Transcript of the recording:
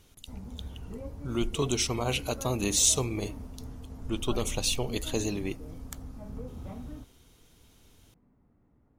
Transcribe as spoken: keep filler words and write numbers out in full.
Le taux de chômage atteint des sommets, le taux d'inflation est très élevé.